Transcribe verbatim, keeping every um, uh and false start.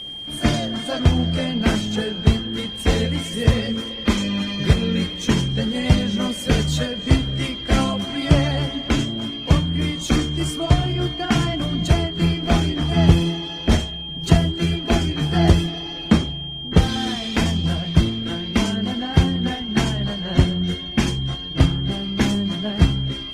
Za ruke nas će biti cijeli svijet, grlit ću te nježno, sve će biti kao prije. Otkrit ću ti svoju tajnu, Jenny, volim te, Jenny, volim te.